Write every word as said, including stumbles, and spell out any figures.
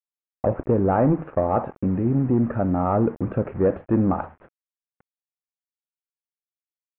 Auch der Leinpfad neben dem Kanal unterquert den Mast.